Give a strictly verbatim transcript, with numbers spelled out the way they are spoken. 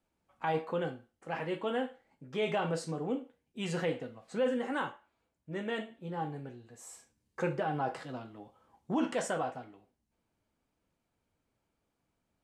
ኣይኮነን ጥራሕ ደይኮነ ጌጋ መስመር እውን እዩ ዝኸይድ ኣሎ ስለዚ ንሕና ንመን ኢና ንምልስ ክርዳእና ክኽእል ኣለዎ ውልቀ ሰባት ኣለዎ